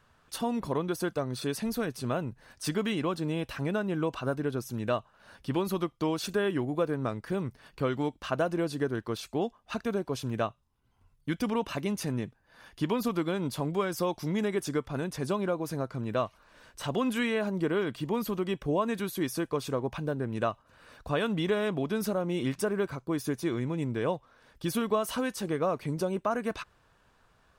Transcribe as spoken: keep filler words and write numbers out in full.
처음 거론됐을 당시 생소했지만 지급이 이뤄지니 당연한 일로 받아들여졌습니다. 기본소득도 시대의 요구가 된 만큼 결국 받아들여지게 될 것이고 확대될 것입니다. 유튜브로 박인채님, 기본소득은 정부에서 국민에게 지급하는 재정이라고 생각합니다. 자본주의의 한계를 기본소득이 보완해줄 수 있을 것이라고 판단됩니다. 과연 미래에 모든 사람이 일자리를 갖고 있을지 의문인데요. 기술과 사회체계가 굉장히 빠르게 바...